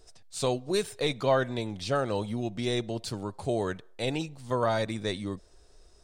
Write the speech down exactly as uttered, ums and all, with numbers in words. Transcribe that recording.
So with a gardening journal, you will be able to record any variety that you're